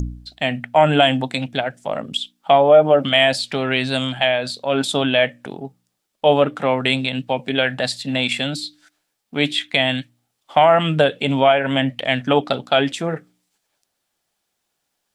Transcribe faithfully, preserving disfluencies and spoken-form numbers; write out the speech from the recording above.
and online booking platforms. However, mass tourism has also led to overcrowding in popular destinations, which can harm the environment and local culture.